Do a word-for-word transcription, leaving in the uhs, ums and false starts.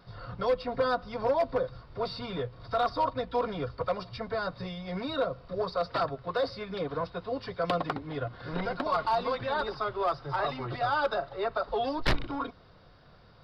Но вот чемпионат Европы по силе второсортный турнир, потому что чемпионаты мира по составу куда сильнее, потому что это лучшие команды мира. Не так вот, Олимпиада, не согласны с тобой, Олимпиада это лучший турнир.